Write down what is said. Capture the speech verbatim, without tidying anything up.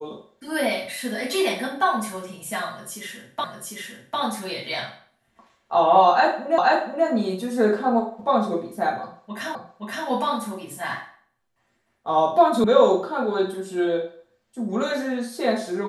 对，是的，哎，这点跟棒球挺像的，其实棒的其实棒球也这样。哦，哎，那哎，那你就是看过棒球比赛吗？我看我看过棒球比赛，哦，棒球没有看过，就是就无论是现实中